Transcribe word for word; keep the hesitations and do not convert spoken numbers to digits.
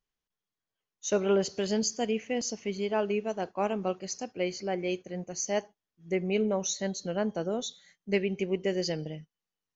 Sobre les presents tarifes s'afegirà l'I V A d'acord amb el que estableix la Llei trenta-set de mil nou-cents noranta-dos de vint-i-vuit de desembre.